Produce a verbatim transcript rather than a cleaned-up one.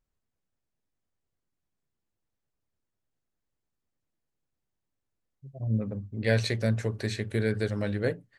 Anladım. Gerçekten çok teşekkür ederim Ali Bey.